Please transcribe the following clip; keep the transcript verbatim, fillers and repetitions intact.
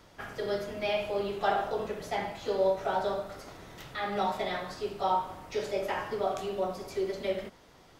afterwards, and therefore you've got a one hundred percent pure product and nothing else. You've got just exactly what you wanted to. There's no